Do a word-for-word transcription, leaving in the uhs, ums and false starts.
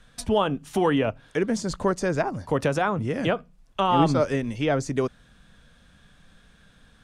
Next one for you. It'd have been since Cortez Allen. Cortez Allen. Yeah. Yep. Um, and, we saw, and he obviously did.